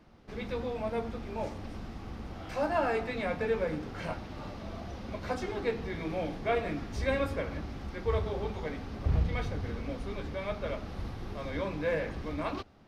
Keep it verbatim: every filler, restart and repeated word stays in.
組手法を学ぶ時もただ相手に当てればいいとか、まあ、勝ち負けっていうのも概念違いますからね。でこれはこう本とかに書きましたけれども、そういうの時間があったらあの読んで、これ何の